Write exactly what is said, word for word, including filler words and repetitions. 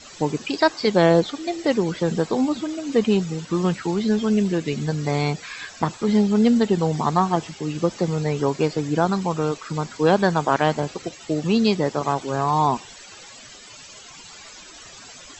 거기 피자집에 손님들이 오시는데 너무 손님들이 뭐 물론 좋으신 손님들도 있는데 나쁘신 손님들이 너무 많아가지고 이것 때문에 여기에서 일하는 거를 그만둬야 되나 말아야 되나 꼭 고민이 되더라고요.